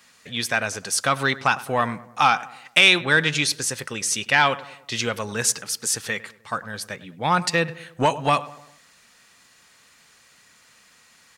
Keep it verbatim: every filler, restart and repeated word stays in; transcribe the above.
use that as a discovery platform. Uh, A, where did you specifically seek out? Did you have a list of specific partners that you wanted? What, what,